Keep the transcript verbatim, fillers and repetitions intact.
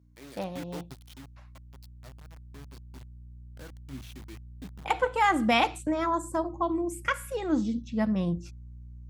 É. É porque as bets, né, elas são como os cassinos de antigamente.